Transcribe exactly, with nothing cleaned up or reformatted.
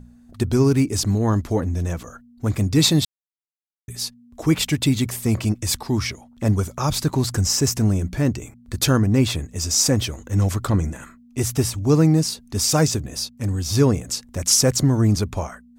Stability is more important than ever. When conditions change, quick strategic thinking is crucial. And with obstacles consistently impending, determination is essential in overcoming them. It's this willingness, decisiveness, and resilience that sets Marines apart.